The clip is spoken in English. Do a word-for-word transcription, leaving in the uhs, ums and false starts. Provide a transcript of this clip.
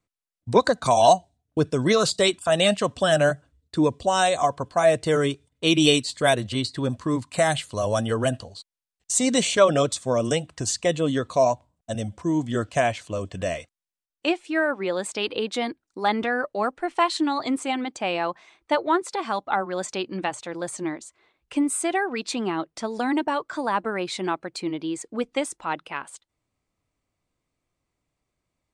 Book a call with the Real Estate Financial Planner to apply our proprietary eighty-eight strategies to improve cash flow on your rentals. See the show notes for a link to schedule your call and improve your cash flow today. If you're a real estate agent, lender, or professional in San Mateo that wants to help our real estate investor listeners, consider reaching out to learn about collaboration opportunities with this podcast.